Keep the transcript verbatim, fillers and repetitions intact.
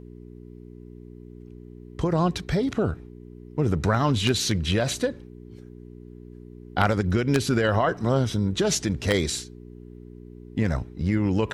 put onto paper. What, did the Browns just suggest it? Out of the goodness of their heart? Listen, just in case, you know, you look